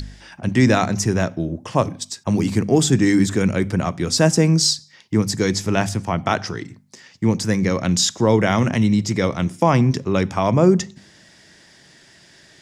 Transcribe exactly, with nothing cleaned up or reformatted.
and do that until they're all closed. And what you can also do is go and open up your settings. You want to go to the left and find battery. You want to then go and scroll down, and you need to go and find low power mode.